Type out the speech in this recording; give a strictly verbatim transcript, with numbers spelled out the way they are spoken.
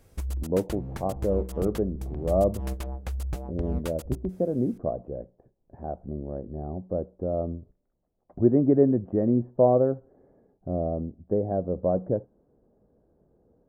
Local Taco, Urban Grub, and uh, I think he's got a new project happening right now. But um, we didn't get into Jenny's father. Um, they have a vodka.